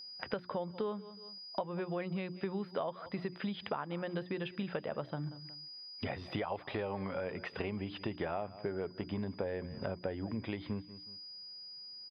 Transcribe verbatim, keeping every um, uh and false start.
das Konto, aber wir wollen hier bewusst auch diese Pflicht wahrnehmen, dass wir der Spielverderber sind. Ja, es ist die Aufklärung äh, extrem wichtig, ja, wir beginnen bei, äh, bei Jugendlichen.